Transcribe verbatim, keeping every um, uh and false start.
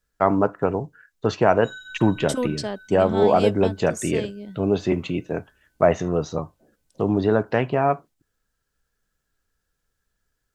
काम मत करो तो उसकी आदत छूट जाती छूट है जाती या है, हाँ वो ये आदत लग बात तो जाती है। सही है। दोनों सेम चीज है, वाइस वर्सा। तो मुझे लगता है कि आप